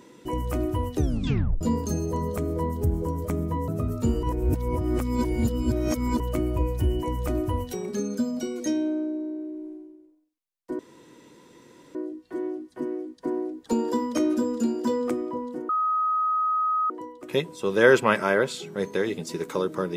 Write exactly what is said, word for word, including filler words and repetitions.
Okay, so there's my iris right there. You can see the colored part of the